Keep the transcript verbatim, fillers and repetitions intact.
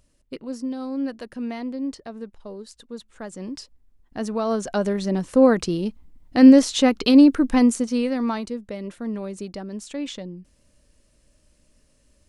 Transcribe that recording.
It was known that the commandant of the post was present, as well as others in authority, and this checked any propensity there might have been for noisy demonstration.